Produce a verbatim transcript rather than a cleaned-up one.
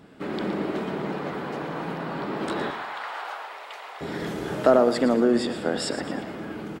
Thought I was gonna lose you for a second.